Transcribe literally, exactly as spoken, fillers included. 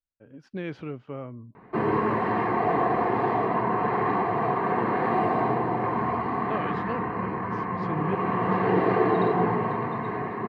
It's near sort of um, no, it's not. It's, it's in the middle.